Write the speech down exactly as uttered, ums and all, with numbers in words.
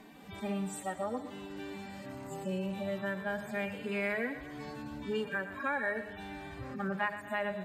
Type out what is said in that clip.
Staying settled. Stay here, that's right here. We are parked on the back side of the